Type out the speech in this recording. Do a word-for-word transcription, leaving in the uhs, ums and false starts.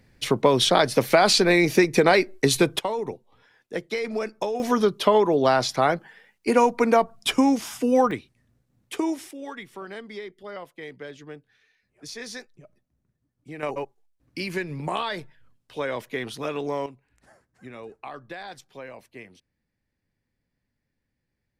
for both sides. The fascinating thing tonight is the total. That game went over the total last time. It opened up two forty. two forty for an N B A playoff game, Benjamin. This isn't, you know, even my playoff games, let alone, you know, our dad's playoff games.